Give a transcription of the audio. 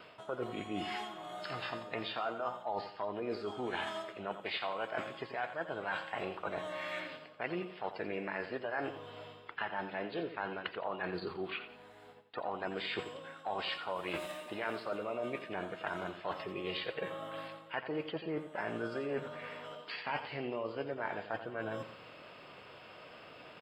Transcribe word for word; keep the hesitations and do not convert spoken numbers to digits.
خدا بیبی انشاءالله آستانه ظهور هست. اینا بشارت از کسی حق نداره وقت تعیین کنه، ولی فاطمه مرضی دارن قدم رنجه میفرمن تو عالم ظهور، تو عالم شد آشکاری. دیگه امثال من هم میتونن بفهمن فاطمیه شده. حتی یک کسی به اندازه سطح نازل معرفت منم